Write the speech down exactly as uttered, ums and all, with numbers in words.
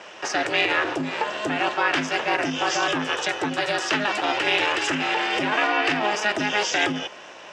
Ser mía, pero parece que respondo la noche cuando yo se la comía. Y ahora volvió ese T N T.